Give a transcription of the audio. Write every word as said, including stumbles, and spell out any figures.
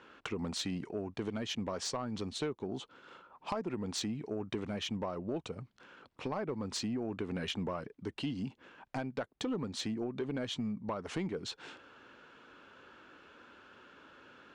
Chiromancy or divination by signs and circles, hydromancy or divination by water, paleidomancy or divination by the key, and dactylomancy or divination by the fingers.